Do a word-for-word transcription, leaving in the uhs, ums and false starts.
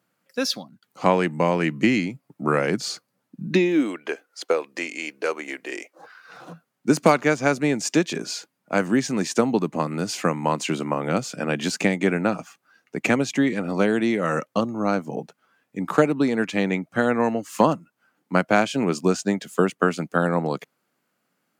this one. Holly Bolly B writes, Dude, spelled D E W D. This podcast has me in stitches. I've recently stumbled upon this from Monsters Among Us, and I just can't get enough. The chemistry and hilarity are unrivaled. Incredibly entertaining, paranormal fun. My passion was listening to first-person paranormal